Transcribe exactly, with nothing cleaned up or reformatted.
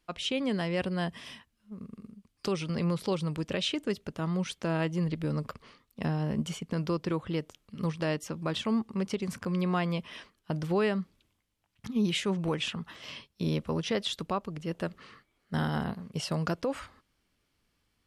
общения, наверное, тоже ему сложно будет рассчитывать, потому что один ребенок действительно до трех лет нуждается в большом материнском внимании, а двое еще в большем. И получается, что папа где-то, если он готов